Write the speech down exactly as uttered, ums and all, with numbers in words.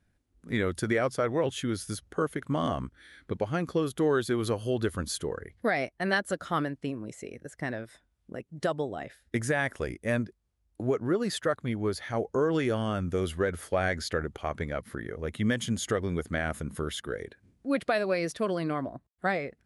You know, to the outside world, she was this perfect mom. But behind closed doors, it was a whole different story. Right. And that's a common theme we see, this kind of, like, double life. Exactly. And what really struck me was how early on those red flags started popping up for you. Like you mentioned struggling with math in first grade. Which, by the way, is totally normal. Right.